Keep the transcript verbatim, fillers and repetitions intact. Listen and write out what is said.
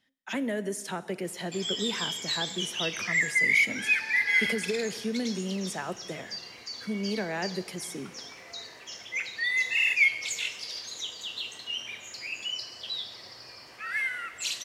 I know this topic is heavy, but we have to have these hard conversations because there are human beings out there who need our advocacy.